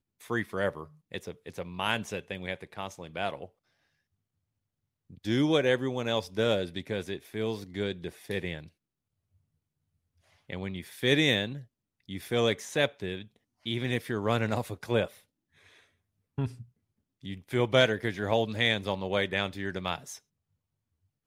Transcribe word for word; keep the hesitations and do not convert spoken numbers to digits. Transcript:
free forever. It's a it's a mindset thing we have to constantly battle. Do what everyone else does because it feels good to fit in. And when you fit in, you feel accepted, even if you're running off a cliff. You'd feel better because you're holding hands on the way down to your demise.